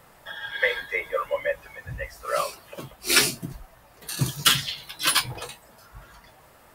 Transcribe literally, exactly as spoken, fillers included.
maintain your momentum in the next round.